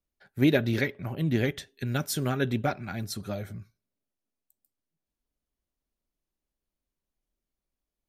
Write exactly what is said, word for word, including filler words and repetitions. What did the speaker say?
weder direkt noch indirekt in nationale Debatten einzugreifen.